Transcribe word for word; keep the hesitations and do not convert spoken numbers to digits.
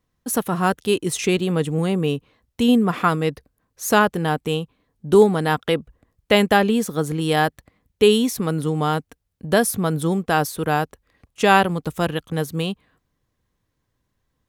صفحات کے اس شعری مجموعے میں تین محامد، سات نعتیں، دو مناقب، تینتالیس غزلیات، تئیس منظومات، دس منظوم تاثرات، چار متفرق نظمیں